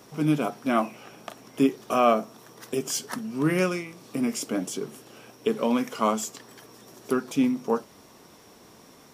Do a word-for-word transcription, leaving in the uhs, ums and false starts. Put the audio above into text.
Open it up. Now, the uh, it's really inexpensive. It only cost thirteen, fourteen